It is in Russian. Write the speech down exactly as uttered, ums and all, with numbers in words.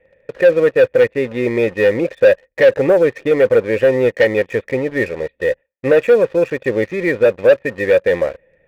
Рассказывать о стратегии медиамикса как новой схеме продвижения коммерческой недвижимости. Начало слушайте в эфире за двадцать девятое марта.